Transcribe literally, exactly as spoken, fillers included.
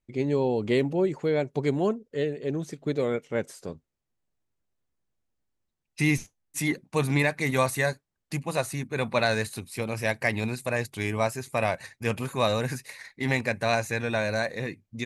pequeño Game Boy juegan Pokémon en, en un circuito de Redstone. Sí, sí, pues mira que yo hacía tipos así, pero para destrucción, o sea, cañones para destruir bases para de otros jugadores y me encantaba hacerlo, la verdad. eh,